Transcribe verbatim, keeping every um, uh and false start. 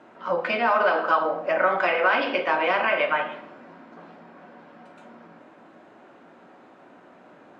Aukera hor daukagu, erronka ere bai eta beharra ere bai.